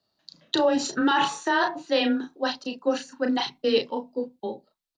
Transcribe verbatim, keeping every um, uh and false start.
Doedd Martha ddim wedi gwrthwynebu o gwbl.